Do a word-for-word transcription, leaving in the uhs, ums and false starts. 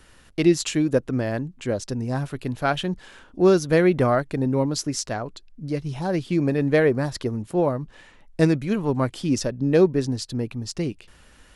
It is true that the man, dressed in the African fashion, was very dark and enormously stout, yet he had a human and very masculine form, and the beautiful Marquise had no business to make a mistake.